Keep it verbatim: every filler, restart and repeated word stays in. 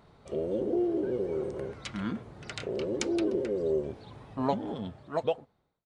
Oh. Hmm? Oh. Look. Look. Look.